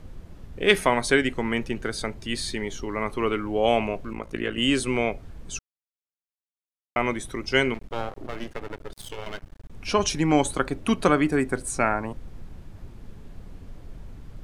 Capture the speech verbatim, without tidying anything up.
e fa una serie di commenti interessantissimi sulla natura dell'uomo, sul materialismo, su come stanno distruggendo un po' la vita delle persone. Ciò ci dimostra che tutta la vita di Terzani